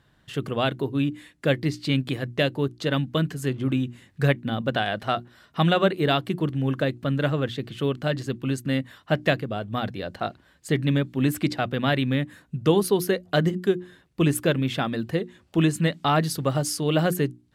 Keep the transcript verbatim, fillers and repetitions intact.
शुक्रवार को हुई कर्टिस चेंग की हत्या को चरमपंथ से जुड़ी घटना बताया था। हमलावर इराकी कुर्द मूल का एक पंद्रह वर्षीय किशोर था जिसे पुलिस ने हत्या के बाद मार दिया था। सिडनी में पुलिस की छापेमारी में दो सौ से अधिक पुलिसकर्मी शामिल थे। पुलिस ने आज सुबह सोलह से